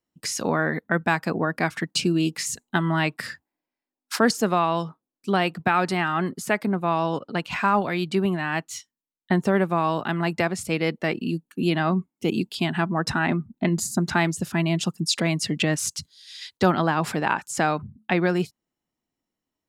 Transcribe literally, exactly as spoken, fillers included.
or or back at work after two weeks, I'm like, first of all, like bow down. Second of all, like, how are you doing that? And third of all, I'm like devastated that you, you know, that you can't have more time. And sometimes the financial constraints are just don't allow for that. So I really